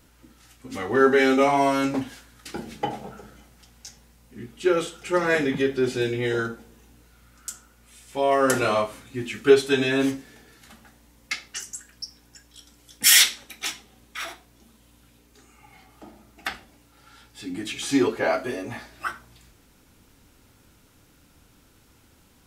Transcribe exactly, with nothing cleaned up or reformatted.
Put my wear band on. You're just trying to get this in here far enough. Get your piston in. So you can get your seal cap in.